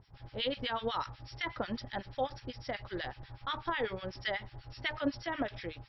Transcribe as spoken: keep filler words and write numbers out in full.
A. Dewa. Second and fourth is secular. Upper Irunste, Second Cemetery.